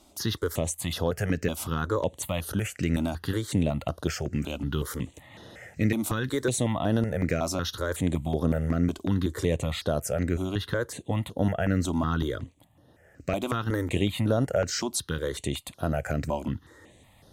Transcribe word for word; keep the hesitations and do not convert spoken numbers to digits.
Leipzig befasst sich heute mit der Frage, ob zwei Flüchtlinge nach Griechenland abgeschoben werden dürfen. In dem Fall geht es um einen im Gazastreifen geborenen Mann mit ungeklärter Staatsangehörigkeit und um einen Somalier. Beide waren in Griechenland als schutzberechtigt anerkannt worden.